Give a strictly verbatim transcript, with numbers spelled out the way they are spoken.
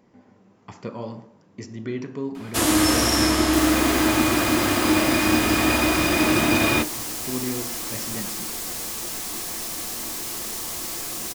After all, it's debatable whether the dictatorial presidency